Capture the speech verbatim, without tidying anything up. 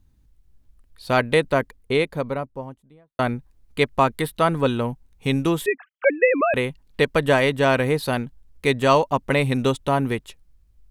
ਸਾਡੇ ਤੱਕ ਇਹ ਖ਼ਬਰਾਂ ਪਹੁੰਚਦੀਆਂ ਸਨ ਕਿ ਪਾਕਿਸਤਾਨ ਵੱਲੋਂ ਹਿੰਦੂ ਸਿੱਖ ਕੱਢੇ ਮਾਰੇ ਤੇ ਭਜਾਏ ਜਾ ਰਹੇ ਸਨ ਕਿ ਜਾਓ ਆਪਣੇ ਹਿੰਦੁਸਤਾਨ ਵਿੱਚ.